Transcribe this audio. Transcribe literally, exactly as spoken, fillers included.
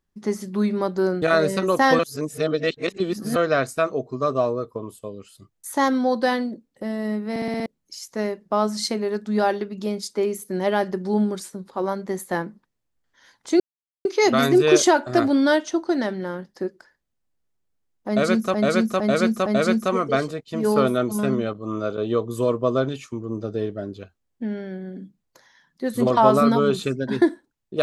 sesi duymadın. Yani sen Ee, o sen projesini sevmediğin için söylersen okulda dalga konusu olursun. sen modern e, ve işte bazı şeylere duyarlı bir genç değilsin. Herhalde boomer'sın falan desem. Çünkü bizim Bence kuşakta heh. bunlar çok önemli artık. Hani Evet cins, tam evet tam evet tam evet ama cinsiyet bence eşitliği kimse olsun. önemsemiyor bunları. Yok, zorbaların hiç umurunda değil bence. Hmm. Diyorsun ki Zorbalar ağzına böyle vur. şeyleri